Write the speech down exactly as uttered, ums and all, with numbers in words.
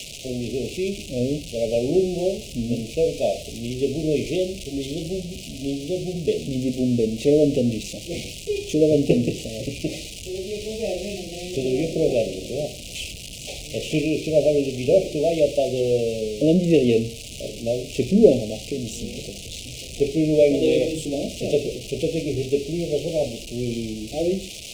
un museu així, grava el lumbo, concerta mig de coneixent, mig de bombent. Mig de bombent, això era d'entendissa. Això era d'entendissa. Todavía proverbi, tu va. Et sur la table de Bidoche, tu vois, il n'y a pas de... On en disait rien. C'est plus loin, remarquez, ici, peut-être aussi. C'est plus loin, mais... Peut-être que c'était plus raisonnable, plus... Ah oui.